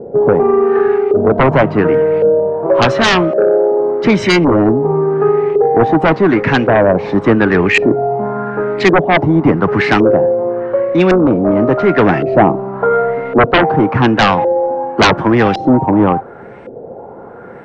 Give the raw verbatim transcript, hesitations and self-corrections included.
会，我都在这里。好像这些年，我是在这里看到了时间的流逝。这个话题一点都不伤感，因为每年的这个晚上，我都可以看到老朋友、新朋友